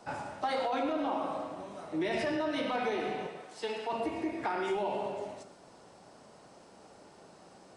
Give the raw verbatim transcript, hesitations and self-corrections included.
তাই অন্য मेसेननि बागै जों प्रत्येक गामियाव